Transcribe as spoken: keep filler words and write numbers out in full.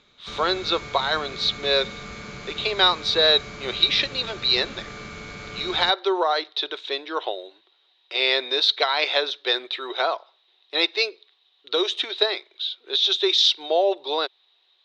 friends of Byron Smith, they came out and said, you know, he shouldn't even be in there. You have the right to defend your home, and this guy has been through hell. And I think those two things, it's just a small glimpse